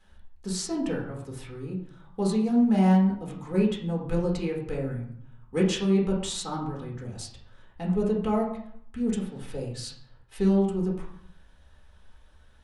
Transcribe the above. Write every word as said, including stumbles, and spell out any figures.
The center of the three was a young man of great nobility of bearing, richly but somberly dressed, and with a dark, beautiful face filled with a